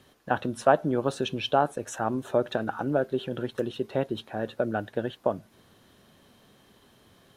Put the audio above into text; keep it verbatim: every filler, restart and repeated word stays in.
Nach dem zweiten juristischen Staatsexamen folgte eine anwaltliche und richterliche Tätigkeit beim Landgericht Bonn.